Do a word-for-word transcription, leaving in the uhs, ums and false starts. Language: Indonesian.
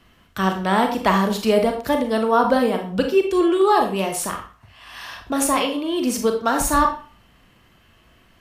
Karena kita harus dihadapkan dengan wabah yang begitu luar biasa. Masa ini disebut masa